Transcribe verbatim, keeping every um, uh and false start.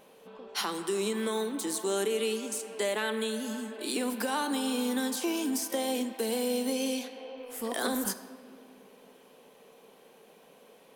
How do you know just what it is that I need? You've got me in a dream state, baby. Focus.